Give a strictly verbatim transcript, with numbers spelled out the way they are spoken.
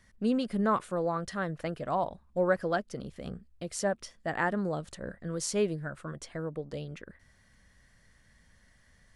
Mimi could not for a long time think at all, or recollect anything, except that Adam loved her and was saving her from a terrible danger.